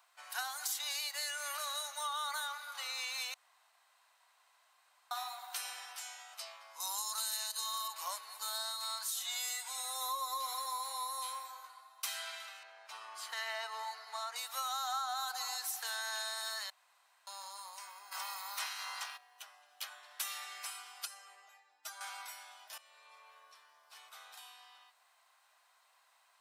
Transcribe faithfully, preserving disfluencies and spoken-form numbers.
당신을 응원합니다. 올해도 건강하시고 새해 복 많이 받으세요.